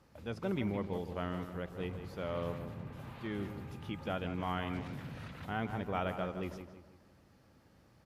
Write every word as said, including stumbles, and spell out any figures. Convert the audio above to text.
There's going to be more bulls if I remember correctly, so do keep that in mind. I am kind of glad I got at least